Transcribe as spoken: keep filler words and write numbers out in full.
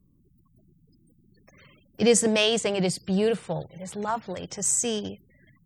It is amazing, it is beautiful, it is lovely to see